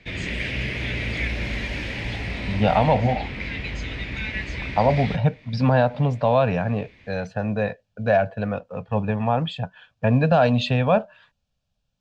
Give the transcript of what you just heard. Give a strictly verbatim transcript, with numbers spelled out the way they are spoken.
Ya ama bu ama bu hep bizim hayatımızda var ya hani e, sende de erteleme e, problemi varmış ya. Bende de aynı şey var.